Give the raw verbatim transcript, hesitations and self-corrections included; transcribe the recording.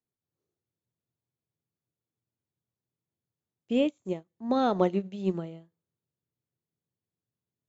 песня мама любимая